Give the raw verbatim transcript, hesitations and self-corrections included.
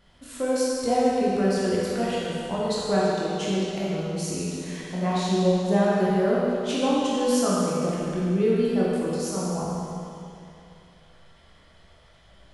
First, Derek impressed with the expression of honest gratitude she had ever received, and as she walked down the hill, she longed to do something that would be really helpful to someone.